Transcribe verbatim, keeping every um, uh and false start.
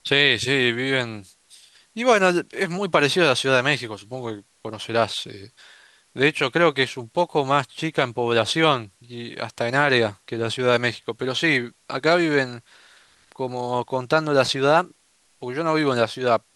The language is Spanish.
Sí, sí, viven. Y bueno, es muy parecido a la Ciudad de México, supongo que conocerás. eh. De hecho, creo que es un poco más chica en población y hasta en área que la Ciudad de México. Pero sí, acá viven como contando la ciudad, porque yo no vivo en la ciudad.